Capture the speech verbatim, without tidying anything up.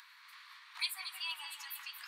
Reason being is just because